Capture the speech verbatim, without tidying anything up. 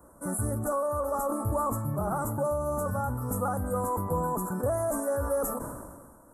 Kisito wa ukwa, mahambo, makibanyoko,